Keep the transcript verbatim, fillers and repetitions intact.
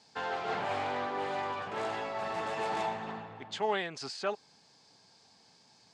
Victorians are celebrating.